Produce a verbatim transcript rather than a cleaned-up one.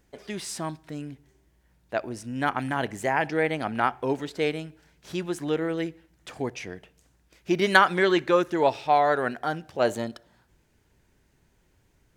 through something that was not, I'm not exaggerating, I'm not overstating. He was literally tortured. He did not merely go through a hard or an unpleasant